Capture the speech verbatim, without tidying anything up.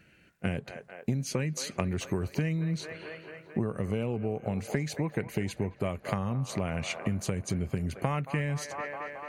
at insights underscore things. We're available on Facebook at facebook.com slash insights into things podcast.